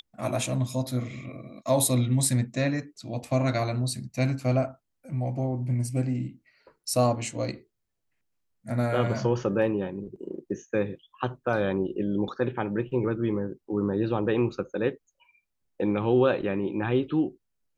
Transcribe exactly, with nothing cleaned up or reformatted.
علشان خاطر اوصل للموسم الثالث واتفرج على الموسم الثالث، فلا الموضوع بالنسبة لي صعب شوية. لا بس انا هو صدقني يعني يستاهل. حتى يعني المختلف عن بريكنج باد ويميزه عن باقي المسلسلات ان هو يعني نهايته